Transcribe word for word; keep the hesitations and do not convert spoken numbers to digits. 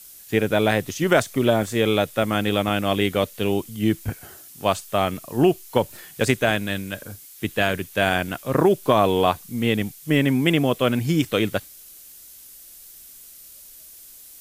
Siirretään lähetys Jyväskylään, siellä tämän illan ainoa liigaottelu Jyp vastaan Lukko, ja sitä ennen pitäydytään Rukalla, mieni, mieni, minimuotoinen hiihtoilta